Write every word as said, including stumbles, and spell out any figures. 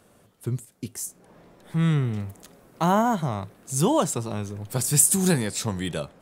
fünf x. Hm. Aha, so ist das also. Was willst du denn jetzt schon wieder?